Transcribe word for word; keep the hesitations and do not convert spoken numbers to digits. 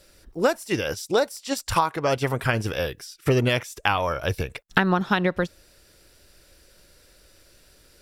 Let's do this. Let's just talk about different kinds of eggs for the next hour, I think. I'm one hundred percent